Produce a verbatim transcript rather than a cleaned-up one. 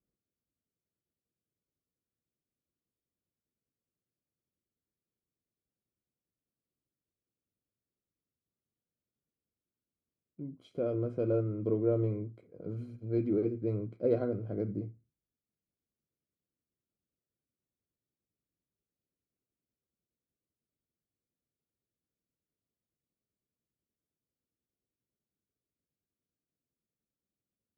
بتشتغل مثلا بروجرامينج، فيديو اديتنج، اي حاجه من الحاجات دي.